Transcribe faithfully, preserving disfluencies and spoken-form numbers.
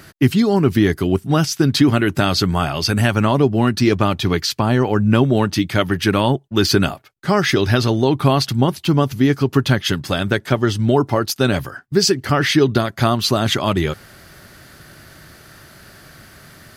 If you own a vehicle with less than two hundred thousand miles and have an auto warranty about to expire or no warranty coverage at all, listen up. CarShield has a low-cost month-to-month vehicle protection plan that covers more parts than ever. Visit carshield dot com slash audio.